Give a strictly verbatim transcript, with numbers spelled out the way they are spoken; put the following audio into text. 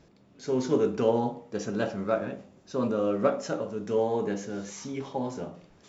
so so the door there's a left and right right so on the right side of the door there's a seahorse ah